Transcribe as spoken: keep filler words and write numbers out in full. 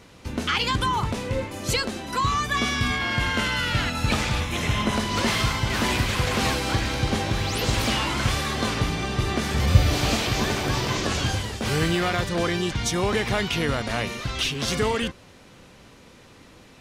ありがとう。出航だー。麦わらと俺に上下関係はない。記事通り